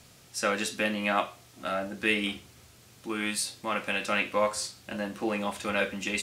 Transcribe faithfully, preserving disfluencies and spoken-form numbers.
So just bending up uh, the B blues minor pentatonic box and then pulling off to an open G